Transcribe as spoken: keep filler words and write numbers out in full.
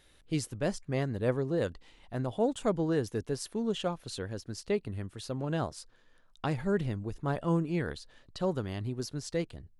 He's the best man that ever lived, and the whole trouble is that this foolish officer has mistaken him for someone else. I heard him with my own ears tell the man he was mistaken.